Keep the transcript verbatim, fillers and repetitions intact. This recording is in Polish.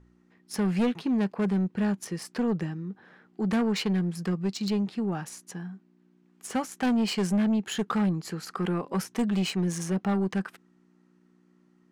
co wielkim nakładem pracy, z trudem udało się nam zdobyć dzięki łasce. Co stanie się z nami przy końcu, skoro ostygliśmy z zapału tak